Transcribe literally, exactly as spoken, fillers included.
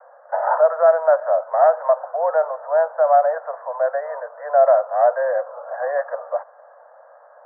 نرجع للنشاط. ما عادش مقبول انه توانسة معنا يصرفوا ملايين الدينارات على هياكل بحث